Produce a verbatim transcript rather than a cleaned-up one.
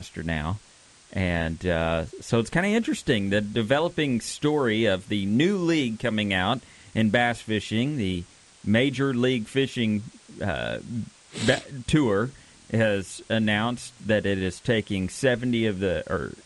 now. And uh, so it's kind of interesting, the developing story of the new league coming out in bass fishing. The Major League Fishing uh, ba- Tour has announced that it is taking seventy of the or